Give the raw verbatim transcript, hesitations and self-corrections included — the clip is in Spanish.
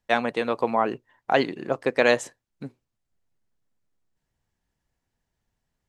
te van metiendo como al, al lo que querés.